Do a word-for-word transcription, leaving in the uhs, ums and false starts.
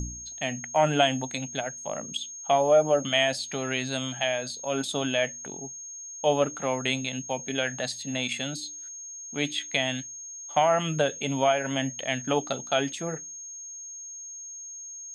and online booking platforms. However, mass tourism has also led to overcrowding in popular destinations, which can harm the environment and local culture.